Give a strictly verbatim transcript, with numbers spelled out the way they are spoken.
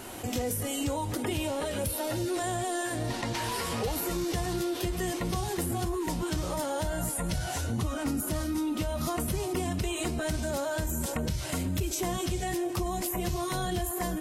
Dersin yok diyarasanma, o'zimdan ketib borsam bir oz, ko'rimsam goho senga bepardoz, kechagidan ko'z yomolasan.